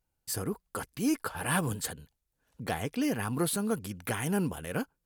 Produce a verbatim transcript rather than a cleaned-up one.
मानिसहरू कति खराब हुन्छन्। गायकले राम्रोसँग गीत गाएनन् भनेर